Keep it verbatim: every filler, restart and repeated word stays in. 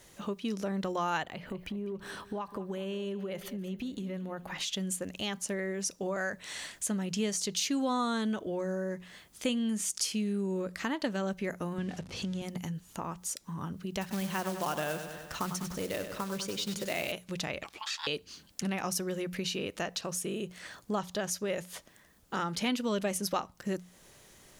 I hope you learned a lot. I hope you walk away with maybe even more questions than answers, or some ideas to chew on, or things to kind of develop your own opinion and thoughts on. We definitely had a lot of contemplative conversation today, which I appreciate. And I also really appreciate that Chelsea left us with um, tangible advice as well, because